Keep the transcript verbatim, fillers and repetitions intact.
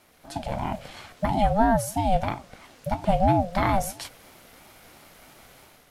tycker jag. Maria will say that the pigment does